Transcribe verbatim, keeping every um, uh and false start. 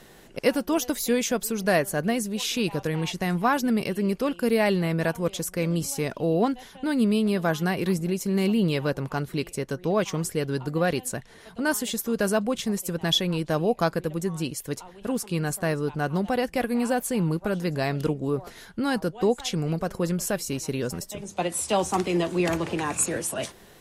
Это то, что все еще обсуждается. Одна из вещей, которые мы считаем важными, это не только реальная миротворческая миссия ООН, но не менее важна и разделительная линия в этом конфликте. Это то, о чем следует договориться. У нас существует озабоченность в отношении того, как это будет действовать. Русские настаивают на одном порядке организации, мы продвигаем другую. Но это то, к чему мы подходим со всей серьезностью.